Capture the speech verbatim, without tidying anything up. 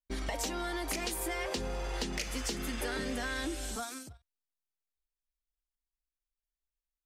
Bet you wanna taste it. Bet you çıktı dön dön.